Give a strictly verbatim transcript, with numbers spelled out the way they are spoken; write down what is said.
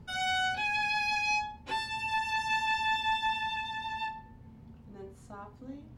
And then softly